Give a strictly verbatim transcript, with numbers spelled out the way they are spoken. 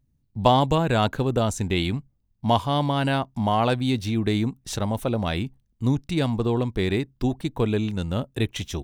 ബാബ രാഘവദാസിന്റെയും മഹാമാന മാളവിയജിയുടെയും ശ്രമഫലമായി നൂറ്റിയമ്പതോളം പേരെ തൂക്കിക്കൊല്ലലിൽ നിന്ന് രക്ഷിച്ചു.